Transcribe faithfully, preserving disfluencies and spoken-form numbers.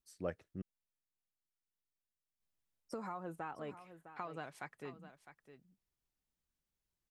like. So how has that like how has that affected